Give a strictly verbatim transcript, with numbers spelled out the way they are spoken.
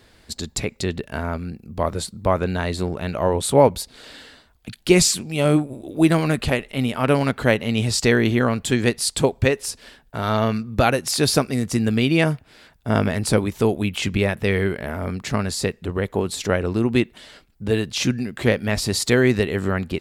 detected um, by the by the nasal and oral swabs. I guess, you know, we don't want to create any. I don't want to create any hysteria here on Two Vets Talk Pets, um, but it's just something that's in the media, um, and so we thought we should be out there um, trying to set the record straight a little bit. That it shouldn't create mass hysteria. That everyone gets